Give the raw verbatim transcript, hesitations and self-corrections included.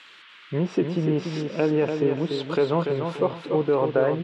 Mycetinis aliaceus présente une forte odeur d'ail